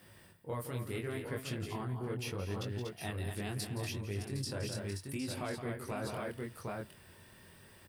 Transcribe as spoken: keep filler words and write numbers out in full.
Offering data encryption, on-board shortage, and advanced motion-based insights, these hybrid cloud hybrid cloud